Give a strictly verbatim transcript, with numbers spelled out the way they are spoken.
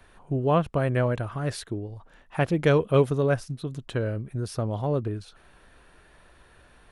who was by now at a high school, had to go over the lessons of the term in the summer holidays.